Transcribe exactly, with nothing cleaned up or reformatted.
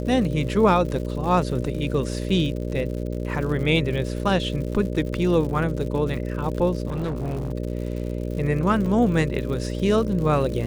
Then he drew out the claws of the eagle's feet that had remained in his flesh and put the peel of one of the golden apples on the wound. And in one moment it was healed and well again.